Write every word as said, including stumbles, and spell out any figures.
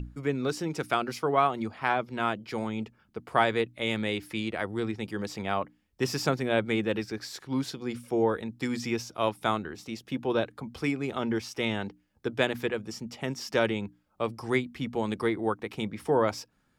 you've been listening to Founders for a while and you have not joined the private A M A feed, I really think you're missing out. This is something that I've made that is exclusively for enthusiasts of founders, these people that completely understand the benefit of this intense studying of great people and the great work that came before us.